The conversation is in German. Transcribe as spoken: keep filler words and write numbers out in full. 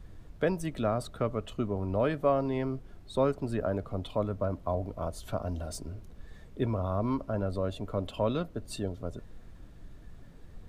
Wenn Sie Glaskörpertrübung neu wahrnehmen, sollten Sie eine Kontrolle beim Augenarzt veranlassen. Im Rahmen einer solchen Kontrolle bzw.